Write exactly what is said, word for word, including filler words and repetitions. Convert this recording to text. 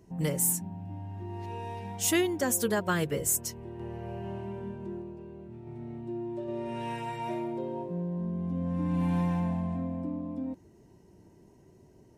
Schön, dass du dabei bist.